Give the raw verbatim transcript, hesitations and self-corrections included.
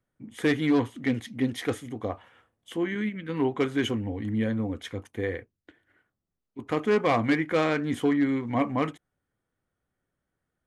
製品を現地、現地化するとか、そういう意味でのローカリゼーションの意味合いの方が近くて、例えばアメリカにそういうマルチ